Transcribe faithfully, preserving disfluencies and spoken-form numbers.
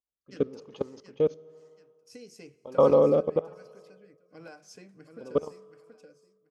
¿Me escuchas? ¿Me escuchas? ¿Me escuchas? Sí, sí, te Hola, hola, escucho. hola, ¿Tú hola. me escuchas bien? Hola, sí, ¿me Bueno, escuchas? bueno, ¿Me escuchas?